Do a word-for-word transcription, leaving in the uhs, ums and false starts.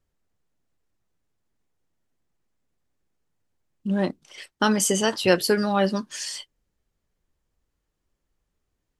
Ouais. Non, mais c'est ça, tu as absolument raison.